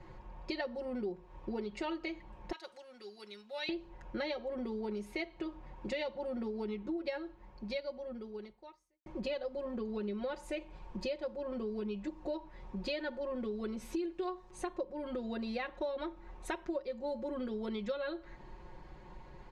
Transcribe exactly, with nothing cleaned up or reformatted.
tida ɓuru ndu woni colde, tata ɓuru ndu woni mboy, naya ɓuru ndu woni setto, joya ɓuru ndu woni duuƴal, jeega ɓuru ndu woni korse, jeeɗa ɓuru ndu woni morse, jeeta ɓuru ndu woni jukko, jeena ɓuru ndu woni silto, sappo ɓuru ndu woni yarkoma, sappo e goo ɓuru ndu woni jolal,